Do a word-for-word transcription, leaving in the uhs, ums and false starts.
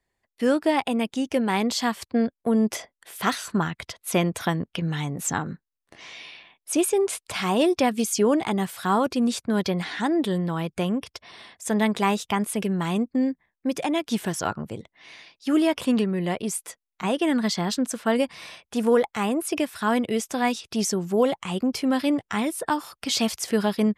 Bürgerenergiegemeinschaften und Fachmarktzentren gemeinsam. Sie sind Teil der Vision einer Frau, die nicht nur den Handel neu denkt, sondern gleich ganze Gemeinden mit Energie versorgen will. Julia Klingelmüller ist eigenen Recherchen zufolge die wohl einzige Frau in Österreich, die sowohl Eigentümerin als auch Geschäftsführerin